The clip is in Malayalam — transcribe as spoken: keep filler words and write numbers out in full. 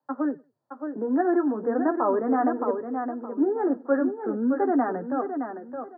നിങ്ങൾ ഒരു മുതിർന്ന പൗരനാണ് പൗരനാണെങ്കിലും നിങ്ങൾ ഇപ്പോഴും സുന്ദരനാണ് കേട്ടോ.